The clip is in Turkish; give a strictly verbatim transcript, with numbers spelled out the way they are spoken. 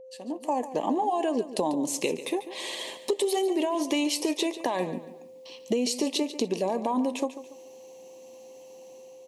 farklı ama o aralıkta olması gerekiyor. Bu düzeni biraz değiştirecekler, değiştirecek gibiler. Ben de çok